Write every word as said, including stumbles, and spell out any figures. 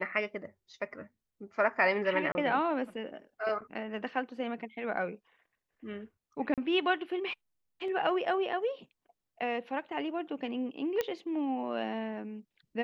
حاجة كده مش فاكرة، اتفرجت عليه من زمان حاجه قوي كده، ده. اه بس اه. آه، ده دخلته سينما كان حلو قوي. مم. وكان فيه برضو فيلم حلو قوي قوي قوي، آه، اتفرجت عليه برضو كان انجلش اسمه ذا